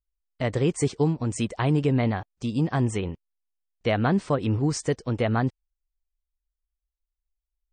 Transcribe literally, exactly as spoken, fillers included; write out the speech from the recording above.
Er dreht sich um und sieht einige Männer, die ihn ansehen. Der Mann vor ihm hustet und der Mann